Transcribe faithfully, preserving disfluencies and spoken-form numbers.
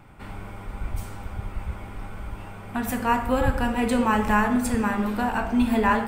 और ज़कात वो रकम है जो मालदार मुसलमानों का अपनी हलाल